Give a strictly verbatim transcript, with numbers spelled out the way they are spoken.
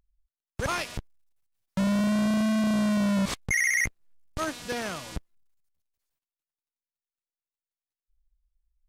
Right. First down.